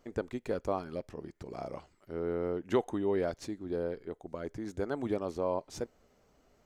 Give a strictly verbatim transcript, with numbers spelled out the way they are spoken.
Szerintem ki kell találni Laprovitolára. Gyoku jól játszik, ugye Jokubaitis, de nem ugyanaz a...